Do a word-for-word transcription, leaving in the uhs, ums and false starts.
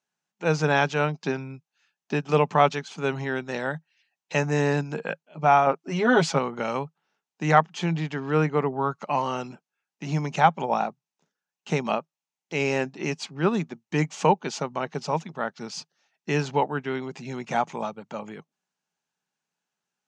as an adjunct and did little projects for them here and there. And then about a year or so ago, the opportunity to really go to work on the Human Capital Lab came up. And it's really the big focus of my consulting practice is what we're doing with the Human Capital Lab at Bellevue.